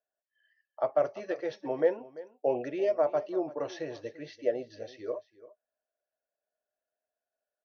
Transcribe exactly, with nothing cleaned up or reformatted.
A partir d'aquest moment, Hongria va patir un procés de cristianització.